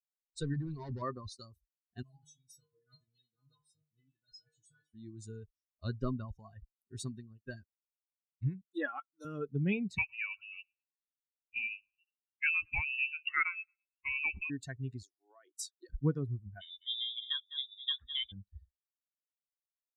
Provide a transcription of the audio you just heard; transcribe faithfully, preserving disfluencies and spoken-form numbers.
So if you're doing all barbell stuff and all machine stuff, but you're not doing any dumbbell stuff, maybe the best exercise for you is a, a dumbbell fly or something like that. Mm-hmm. Yeah, the the main t- your technique is right yeah. with those movement patterns.